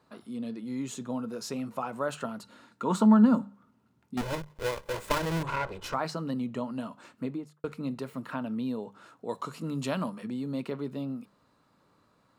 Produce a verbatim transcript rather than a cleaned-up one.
you know, that you're used to going to the same five restaurants. Go somewhere new, you know, or, or find a new hobby. Try something you don't know. Maybe it's cooking a different kind of meal or cooking in general. Maybe you make everything